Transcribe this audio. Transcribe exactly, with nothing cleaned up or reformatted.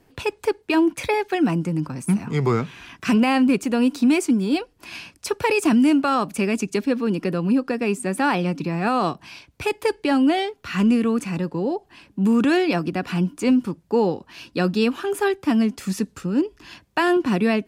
페트병 트랩을 만드는 거였어요. 음? 이게 뭐예요? 강남 대치동의 김혜수님. 초파리 잡는 법 제가 직접 해보니까 너무 효과가 있어서 알려드려요. 페트병을 반으로 자르고 물을 여기다 반쯤 붓고 여기에 황설탕을 두 스푼, 빵 발효할